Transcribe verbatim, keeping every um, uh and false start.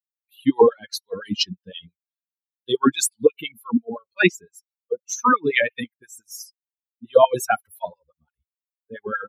pure exploration thing. They were just looking for more places. But truly, I think this is, you always have to follow the money. They were